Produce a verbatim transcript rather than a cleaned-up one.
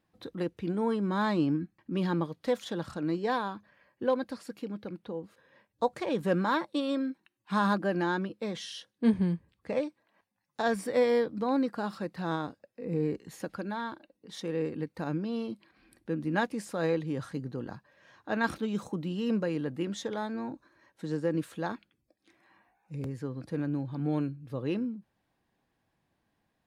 לפינוי מים מהמרתף של החנייה, לא מתחזקים אותם טוב. אוקיי, ומה עם ההגנה מאש? אוקיי? אז בואו ניקח את הסכנה שלטעמי במדינת ישראל היא הכי גדולה. אנחנו ייחודיים בילדים שלנו, ושזה נפלא. זה נותן לנו המון דברים.